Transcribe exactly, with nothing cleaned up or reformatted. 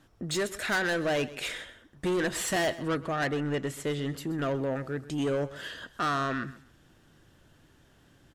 just kind of like being upset regarding the decision to no longer deal um,